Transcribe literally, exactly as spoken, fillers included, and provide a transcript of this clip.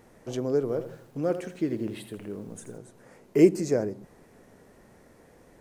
harcamaları var. Bunlar Türkiye'de geliştiriliyor olması lazım. E-ticaret.